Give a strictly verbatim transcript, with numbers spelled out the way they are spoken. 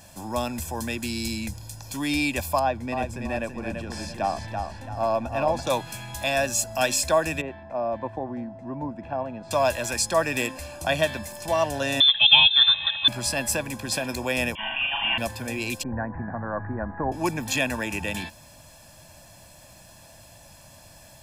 run for maybe three to five minutes, five and minutes then it would have just stopped. Um, and also, as I started it, uh, before we removed the cowling and saw it, as I started it, I had the throttle in percent, seventy percent of the way, and it went up to maybe eighteen, nineteen hundred R P M, so it wouldn't have generated any